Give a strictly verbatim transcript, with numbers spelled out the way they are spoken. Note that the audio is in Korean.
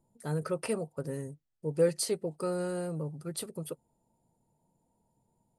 나는 그렇게 해 먹거든. 뭐 멸치볶음, 뭐 물치볶음